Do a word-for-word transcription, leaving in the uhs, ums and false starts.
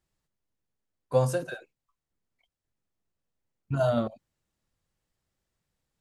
Com certeza. Não.